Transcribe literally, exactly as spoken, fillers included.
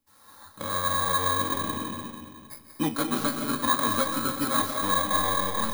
Ну, как бы за это пиратство